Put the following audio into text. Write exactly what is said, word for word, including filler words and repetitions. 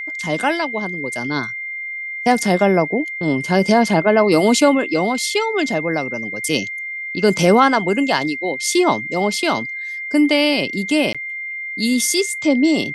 잘 가려고 하는 거잖아. 대학 잘 가려고? 응, 자, 대학 잘 가려고 영어 시험을, 영어 시험을 잘 보려고 그러는 거지. 이건 대화나 뭐 이런 게 아니고 시험, 영어 시험. 근데 이게 이 시스템이